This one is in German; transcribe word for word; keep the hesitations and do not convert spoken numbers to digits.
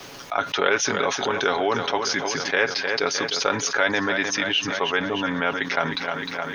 Aktuell sind aufgrund der hohen Toxizität der Substanz keine medizinischen Verwendungen mehr bekannt.